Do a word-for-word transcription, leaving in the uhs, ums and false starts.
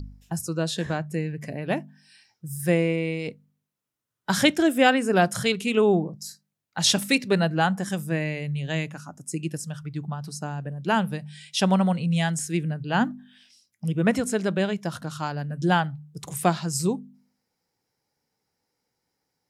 אז תודה שבאת וכאלה. והכי טריוויאלי זה להתחיל, כאילו, השפיט בנדל"ן, תכף נראה ככה, תציגי את עצמך בדיוק מה את עושה בנדל"ן, ויש המון המון עניין סביב נדל"ן. אני באמת ארצה לדבר איתך ככה על הנדל"ן בתקופה הזו,